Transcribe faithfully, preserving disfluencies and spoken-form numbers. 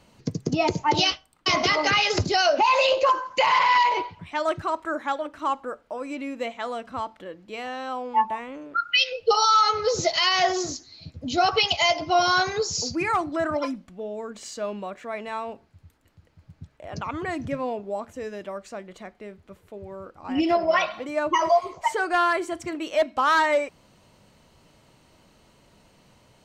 Yes, I Yeah, yeah that guy is dope. Helicopter! Helicopter, helicopter. Oh, you do the helicopter. Yeah, dang. Dropping bombs as dropping egg bombs. We are literally bored so much right now. And I'm gonna give him a walk through the Dark Side Detective before I you know what video. Hello. So guys, that's gonna be it. Bye.